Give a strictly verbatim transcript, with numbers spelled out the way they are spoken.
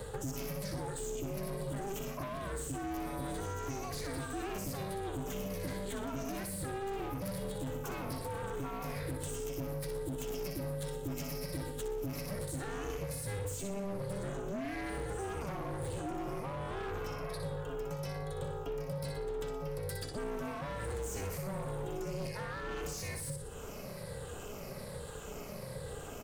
Trust you, our soul, your soul, your soul, our lives. The time sets you the will of your heart. Rising from the ashes.